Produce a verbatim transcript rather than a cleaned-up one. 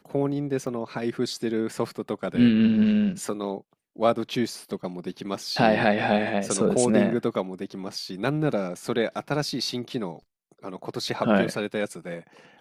公認でその配布してるソフトとかうんうで、んうん。そのワード抽出とかもできますはいし、はいはいはい。そのそうですコーディングね。とかもできますし、なんならそれ新しい新機能、あの今年発は表い。されたやつで、